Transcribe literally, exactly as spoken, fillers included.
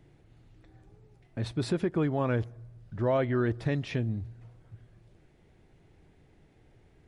I specifically want to draw your attention